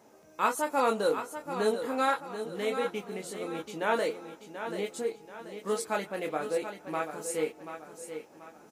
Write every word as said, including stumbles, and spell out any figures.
आशा खालामदों नोंथाङा नैबे डेफिनेशनखौ मिथिनानै निश्चय ब्रुज खलिफानि बागै माखासे